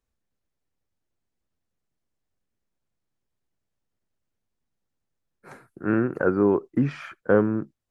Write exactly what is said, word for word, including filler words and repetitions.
Mhm, also ich ähm,